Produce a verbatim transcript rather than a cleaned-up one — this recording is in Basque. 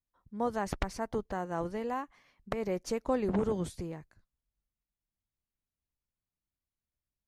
Modaz pasatuta daudela bere etxeko liburu guztiak.